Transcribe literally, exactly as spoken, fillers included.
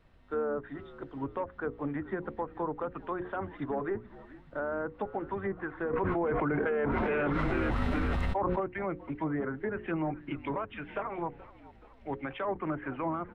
физическа подготовка, кондицията по-скоро, която той сам си води, то контузиите са футбол е, е, е, хора, който има контузии, разбира се, но и това, че само в, от началото на сезона